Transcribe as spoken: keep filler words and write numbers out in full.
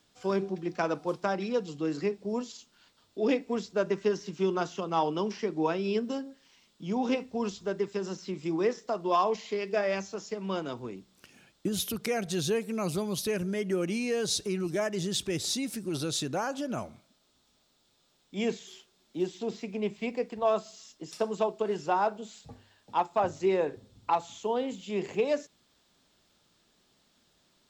Foi publicada a portaria dos dois recursos, o recurso da Defesa Civil Nacional não chegou ainda, e o recurso da Defesa Civil Estadual chega essa semana, Rui. Isto quer dizer que nós vamos ter melhorias em lugares específicos da cidade, não? Isso. Isso significa que nós estamos autorizados a fazer ações de